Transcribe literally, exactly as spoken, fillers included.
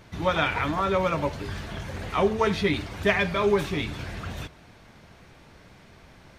ولا عماله ولا بطيء. اول شيء تعب، اول شيء